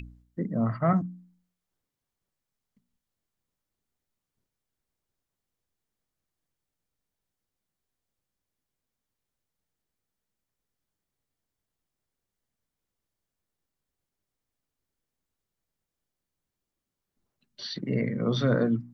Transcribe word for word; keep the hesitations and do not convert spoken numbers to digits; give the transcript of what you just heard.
Sí, ajá. Sí, o sea, el